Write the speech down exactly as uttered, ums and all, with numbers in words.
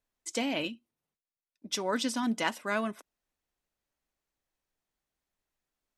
day, George is on death row in